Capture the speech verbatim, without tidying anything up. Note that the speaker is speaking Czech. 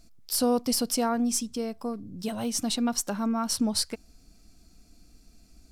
co ty sociální sítě jako dělají s našima vztahama, s mozkem.